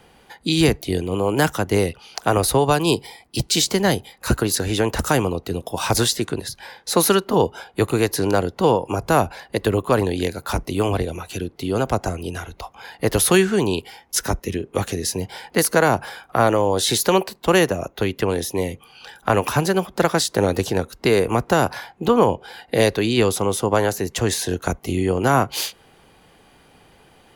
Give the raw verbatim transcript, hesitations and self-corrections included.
イーエー っていうのの中で、あの相場に一致してない確率が非常に高いものっていうのをこう外していくんです。そうすると、翌月になると、また、えっと、ろく割の イーエー が勝ってよん割が負けるっていうようなパターンになると。えっと、そういうふうに使ってるわけですね。ですから、あの、システムトレーダーといってもですね、あの、完全なほったらかしっていうのはできなくて、また、どの、えっと、イーエー をその相場に合わせてチョイスするかっていうような、